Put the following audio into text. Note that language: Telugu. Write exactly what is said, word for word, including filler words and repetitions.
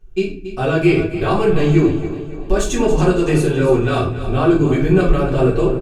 అలాగే డామన్ డయ్యూ పశ్చిమ భారతదేశంలో ఉన్న నాలుగు విభిన్న ప్రాంతాలతో